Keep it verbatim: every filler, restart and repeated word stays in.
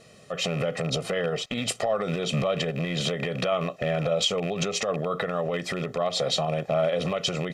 and Veterans Affairs. Each part of this budget needs to get done, and uh, so we'll just start working our way through the process on it uh, as much as we